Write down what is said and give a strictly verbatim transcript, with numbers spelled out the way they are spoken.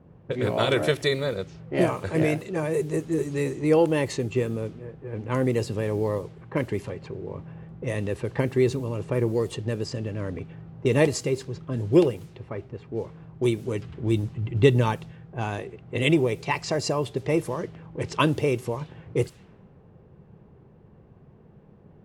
You know, Not in fifteen minutes. Yeah, I yeah. mean, no, the, the, the old maxim, Jim, uh, an army doesn't fight a war, a country fights a war. And if a country isn't willing to fight a war, it should never send an army. The United States was unwilling to fight this war. We would, we did not uh, in any way tax ourselves to pay for it. It's unpaid for. It's